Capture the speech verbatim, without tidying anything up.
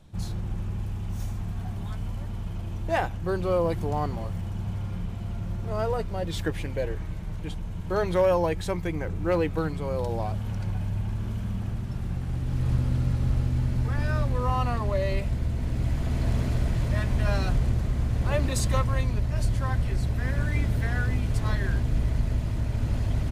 Yeah, burns oil like the lawnmower. No, I like my description better. Just burns oil like something that really burns oil a lot. Well, we're on our way. And uh, I'm discovering that this truck is very, very tired.